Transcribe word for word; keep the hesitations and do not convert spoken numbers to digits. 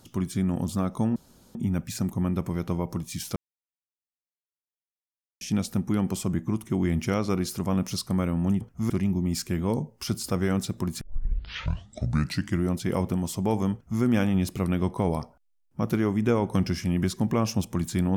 z policyjną odznaką i napisem Komenda Powiatowa Policji w Stalowie. Następują po sobie krótkie ujęcia zarejestrowane przez kamerę monitoringu miejskiego przedstawiające policję kobiecie kierującej autem osobowym w wymianie niesprawnego koła. Materiał wideo kończy się niebieską planszą z policyjną